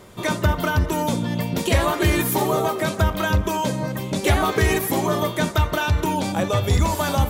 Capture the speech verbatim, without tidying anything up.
Cantar pra tu, que é uma beautiful, eu vou cantar pra tu, que é uma beautiful, eu vou cantar pra tu. I love you, I love